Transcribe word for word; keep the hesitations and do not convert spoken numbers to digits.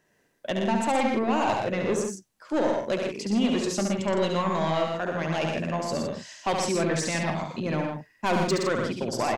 And that's how I grew up. And it was cool. Like, to me, it was just something totally normal, a part of my life. And it also helps you understand how, you know, how different people's lives